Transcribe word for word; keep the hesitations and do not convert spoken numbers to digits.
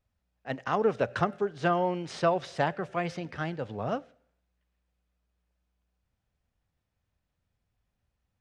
An out-of-the-comfort-zone, self-sacrificing kind of love?